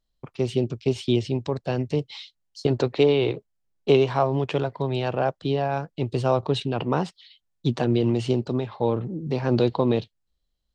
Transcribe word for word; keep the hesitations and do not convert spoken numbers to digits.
porque siento que sí es importante. Siento que he dejado mucho la comida rápida, he empezado a cocinar más y también me siento mejor dejando de comer.